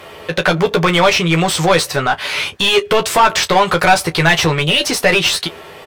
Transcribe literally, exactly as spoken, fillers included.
это как будто бы не очень ему свойственно. И тот факт, что он как раз-таки начал менять исторически